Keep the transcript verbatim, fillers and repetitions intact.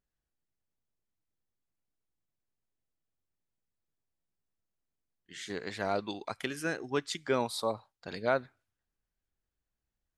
Já, já do, aqueles, é, o antigão só, tá ligado?